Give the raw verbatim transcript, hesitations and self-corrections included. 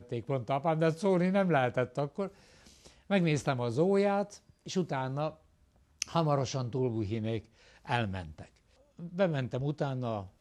mondta apám, de szólni nem lehetett akkor. Megnéztem az óját, és utána hamarosan Tulbuhinék elmentek. Bementem utána